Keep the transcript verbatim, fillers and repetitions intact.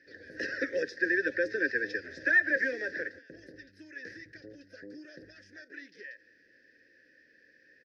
Hoćete li vi da prestanete večeras? Šta je bre bilo, mater?